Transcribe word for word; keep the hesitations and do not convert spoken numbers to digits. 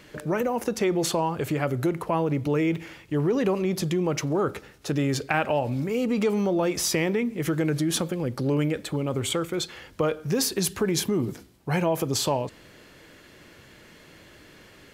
Right off the table saw, if you have a good quality blade, you really don't need to do much work to these at all. Maybe give them a light sanding if you're going to do something like gluing it to another surface, but this is pretty smooth right off of the saw.